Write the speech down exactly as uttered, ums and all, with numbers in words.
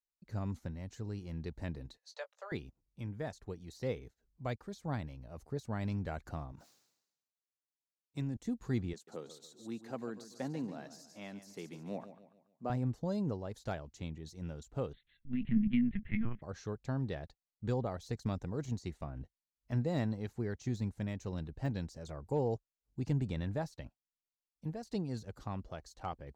Become financially independent. Step three. Invest what you save. By Chris Reining of chris reining dot com. In the two previous posts, we covered spending less and saving more. By employing the lifestyle changes in those posts, we can begin to pay off our short-term debt, build our six-month emergency fund, and then, if we are choosing financial independence as our goal, we can begin investing. Investing is a complex topic